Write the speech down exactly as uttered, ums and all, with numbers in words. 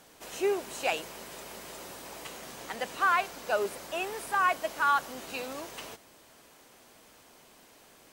tube shape. And the pipe goes inside the carton tube